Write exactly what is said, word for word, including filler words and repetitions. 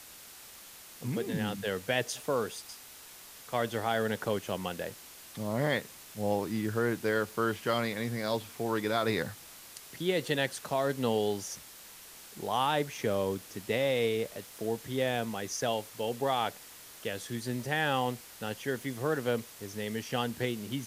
I'm putting mm. it out there. Bets first. Cards are hiring a coach on Monday. All right. Well, you heard it there first, Johnny. Anything else before we get out of here? P H N X Cardinals live show today at four p.m. Myself, Bo Brock. Guess who's in town? Not sure if you've heard of him. His name is Sean Payton. He's